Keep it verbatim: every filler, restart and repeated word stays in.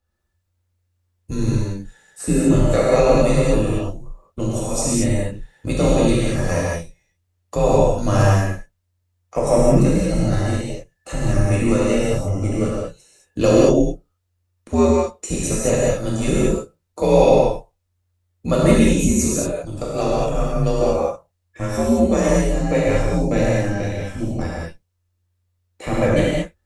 อืมคือเหมือนกับว่าเราไม่ต้องลงลงคอร์สเรียนไม่ต้องไปเรียนมหาลัยก็มาเอาความรู้จากที่ทำงานเนี่ยทำงานไปด้วยได้ความรู้ไปด้วยแล้วพวกเทคสแต็กอะมันเยอะก็มันไม่มีที่สิ้นสุดอะเหมือนกับเราทำเราก็หาข้อมูลไปทำไปหาข้อมูลไปทำไปหาข้อมูลไปทำแบบเนี้ย